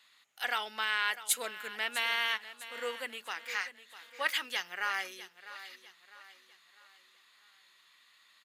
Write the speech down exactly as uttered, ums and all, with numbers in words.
เรามาชวนคุณแม่ๆรู้กันดีกว่าค่ะว่าทำอย่างไร